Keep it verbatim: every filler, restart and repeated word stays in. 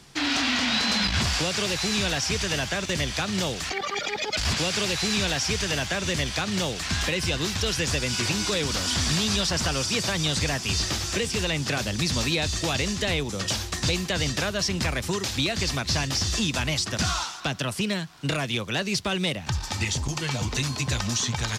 cuatro de junio a las siete de la tarde en el Camp Nou. cuatro de junio a las siete de la tarde en el Camp Nou. Precio adultos desde veinticinco euros. Niños hasta los diez años gratis. Precio de la entrada el mismo día, cuarenta euros. Venta de entradas en Carrefour, Viajes Marsans y Banesto. Patrocina Radio Gladys Palmera. Descubre la auténtica música latina.